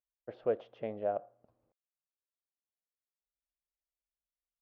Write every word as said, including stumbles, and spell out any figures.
or switch change out.